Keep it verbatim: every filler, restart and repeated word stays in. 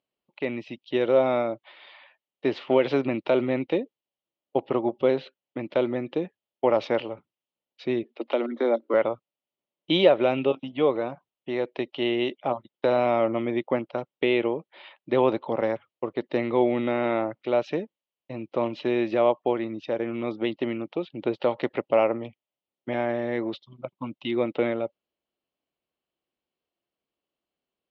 que ni siquiera te esfuerces mentalmente o preocupes mentalmente por hacerla. Sí, totalmente de acuerdo. Y hablando de yoga, fíjate que ahorita no me di cuenta, pero debo de correr porque tengo una clase, entonces ya va por iniciar en unos veinte minutos, entonces tengo que prepararme. Me gustó hablar contigo, Antonella.